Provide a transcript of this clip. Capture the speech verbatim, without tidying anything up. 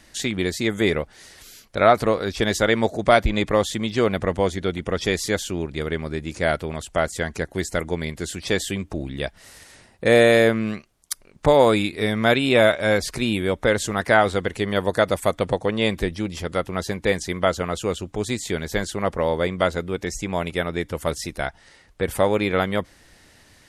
Possibile, sì, è vero. Tra l'altro ce ne saremmo occupati nei prossimi giorni a proposito di processi assurdi, avremo dedicato uno spazio anche a questo argomento, è successo in Puglia. Ehm, poi eh, Maria eh, scrive: ho perso una causa perché il mio avvocato ha fatto poco o niente, il giudice ha dato una sentenza in base a una sua supposizione senza una prova, in base a due testimoni che hanno detto falsità. Per favorire la mia